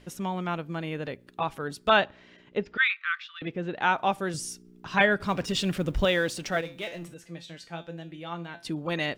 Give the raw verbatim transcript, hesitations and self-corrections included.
the small amount of money that it offers. But it's great, actually, because it offers higher competition for the players to try to get into this Commissioner's Cup, and then beyond that to win it.